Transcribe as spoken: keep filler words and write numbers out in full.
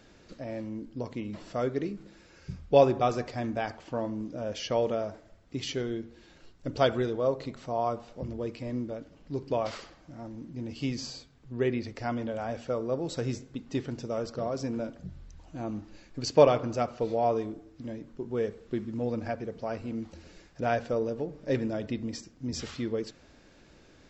and Lockie Fogarty. Wiley Buzzer came back from a shoulder issue and played really well, kicked five on the weekend, but looked like um, you know he's ready to come in at A F L level. So he's a bit different to those guys in that um, if a spot opens up for Wiley, you know we're, we'd be more than happy to play him at A F L level, even though he did miss miss a few weeks.